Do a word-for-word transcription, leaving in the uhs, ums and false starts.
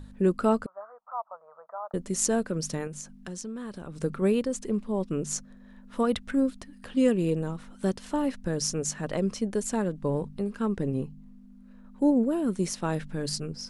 Lukács very properly regarded this circumstance as a matter of the greatest importance, for it proved clearly enough that five persons had emptied the salad bowl in company. Who were these five persons?